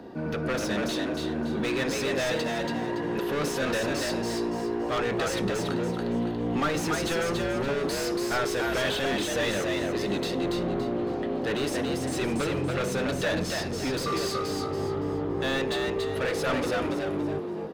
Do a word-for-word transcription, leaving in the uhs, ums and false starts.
the present, we can say that the first sentence on your textbook, my sister works as a fashion designer, isn't it? That is simple present tense uses. And for example,